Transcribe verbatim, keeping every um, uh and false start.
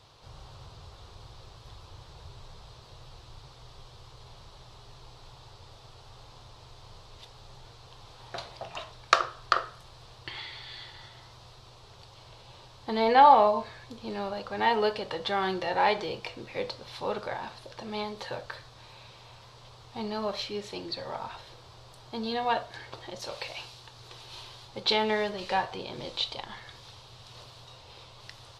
And I know, you know, like when I look at the drawing that I did compared to the photograph that the man took, I know a few things are off. And you know what? It's okay. I generally got the image down.